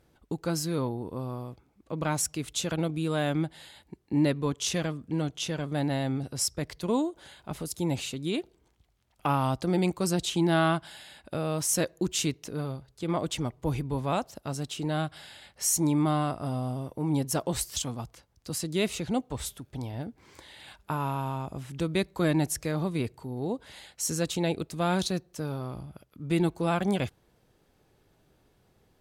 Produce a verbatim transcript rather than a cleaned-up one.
ukazují obrázky v černobílém nebo černočerveném spektru a v odstínech šedi. A to miminko začíná uh, se učit uh, těma očima pohybovat a začíná s nima uh, umět zaostřovat. To se děje všechno postupně a v době kojeneckého věku se začínají utvářet uh, binokulární reflexy.